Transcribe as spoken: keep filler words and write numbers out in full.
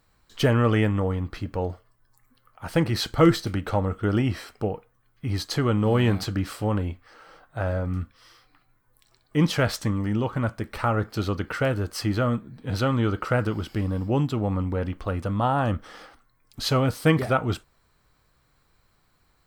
generally annoying people. I think he's supposed to be comic relief, but he's too annoying yeah. to be funny. Um, interestingly, looking at the characters or the credits, his own his only other credit was being in Wonder Woman, where he played a mime. So I think yeah. that was